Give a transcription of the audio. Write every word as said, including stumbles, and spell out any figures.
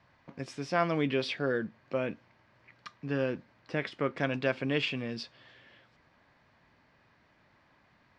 It's the sound that we just heard, but the textbook kind of definition is